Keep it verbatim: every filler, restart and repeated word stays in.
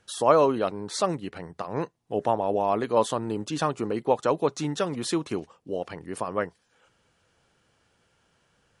所有人生而平等。奧巴馬話呢個信念支撐住美國走過戰爭與蕭條，和平與繁榮。